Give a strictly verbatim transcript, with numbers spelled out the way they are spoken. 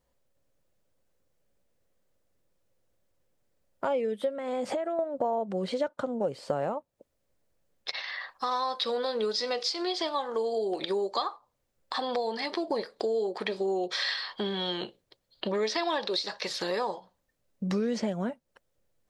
아, 요즘에 새로운 거 뭐 시작한 거 있어요? 아, 저는 요즘에 취미생활로 요가 한번 해보고 있고, 그리고, 음, 물생활도 시작했어요. 물 생활?